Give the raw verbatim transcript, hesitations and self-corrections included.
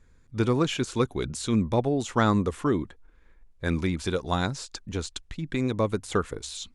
The delicious liquid soon bubbles round the fruit, and leaves it at last just peeping above its surface.